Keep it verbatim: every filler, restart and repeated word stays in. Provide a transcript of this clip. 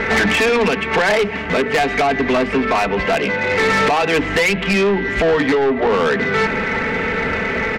Number two, let's pray. Let's ask God to bless this Bible study. Father, thank you for your word.